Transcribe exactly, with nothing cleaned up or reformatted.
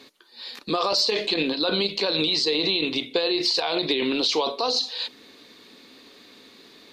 Ma ɣas akken lamikal n Yizzayriyen di Paris tesɛa idrimen s waṭas,